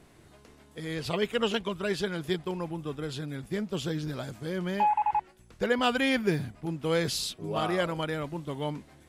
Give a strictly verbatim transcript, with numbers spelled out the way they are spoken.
Eh, Sabéis que nos encontráis en el ciento uno punto tres, en el ciento seis de la F M, telemadrid punto es, wow. mariano mariano punto com